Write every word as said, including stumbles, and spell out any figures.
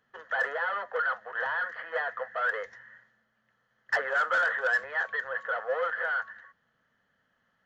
voluntariado, con ambulancia, compadre, ayudando a la ciudadanía de nuestra bolsa.